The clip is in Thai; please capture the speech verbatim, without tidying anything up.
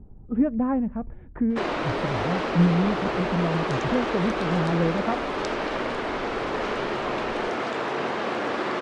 เลือกได้นะครับคือมีนี้ครับเป็นกำลังจากเพื่อนคนที่ทำงานเลยนะครับ